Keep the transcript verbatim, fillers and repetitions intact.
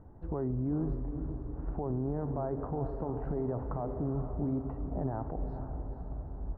were used for nearby coastal trade of cotton, wheat, and apples.